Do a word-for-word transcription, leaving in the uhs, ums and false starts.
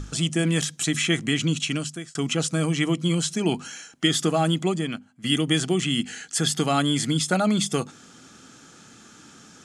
téměř při všech běžných činnostech současného životního stylu, pěstování plodin, výrobě zboží, cestování z místa na místo.